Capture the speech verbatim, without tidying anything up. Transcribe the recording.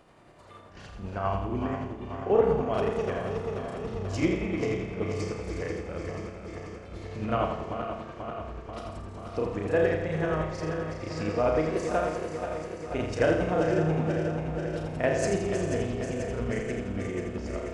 ना भूलें और हमारे चैनल ना तो विदा लेते हैं आपसे इसी वादे के साथ कि जल्द हाजिर होंगे ऐसे ही नई इन्फॉर्मेटिव वीडियो के साथ।